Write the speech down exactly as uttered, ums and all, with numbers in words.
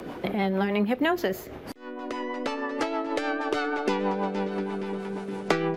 and learning hypnosis.